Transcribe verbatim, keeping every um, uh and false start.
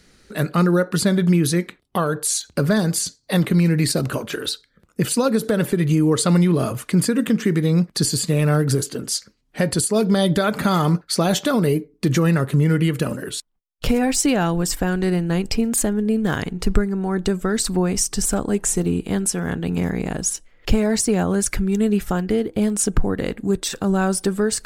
and underrepresented music, arts, events, and community subcultures. If Slug has benefited you or someone you love, consider contributing to sustain our existence. Head to slugmag.com slash donate to join our community of donors. K R C L was founded in nineteen seventy-nine to bring a more diverse voice to Salt Lake City and surrounding areas. K R C L is community-funded and supported, which allows diverse